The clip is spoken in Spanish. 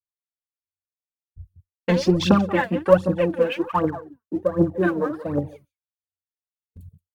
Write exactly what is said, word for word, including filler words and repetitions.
El sinsonte agitóse dentro de su jaula, interrumpiendo el silencio.